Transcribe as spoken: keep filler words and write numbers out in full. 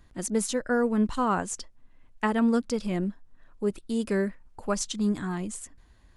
As Mister Irwin paused, Adam looked at him with eager, questioning eyes.